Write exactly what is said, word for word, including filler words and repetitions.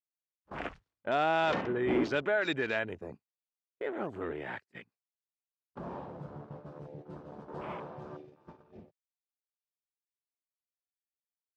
Ah, please, I barely did anything. You're overreacting.